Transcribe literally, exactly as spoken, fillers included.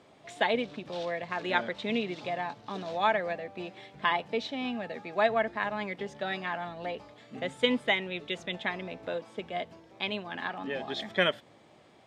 excited people were to have the yeah. opportunity to get out on the water, whether it be kayak fishing, whether it be whitewater paddling, or just going out on a lake. Because mm-hmm. since then, we've just been trying to make boats to get anyone out on yeah, the water. Yeah, just kind of